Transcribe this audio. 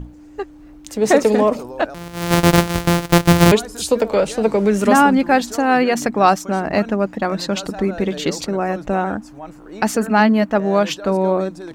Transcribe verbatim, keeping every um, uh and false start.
Тебе с этим норм? Что такое? Что такое быть взрослым? Да, мне кажется, я согласна. Это вот прямо все, что ты перечислила. Это осознание того, что